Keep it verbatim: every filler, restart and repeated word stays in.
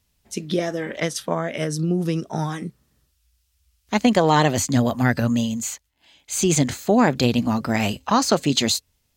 together as far as moving on. I think a lot of us know what Margot means. Season four of Dating While Gray also features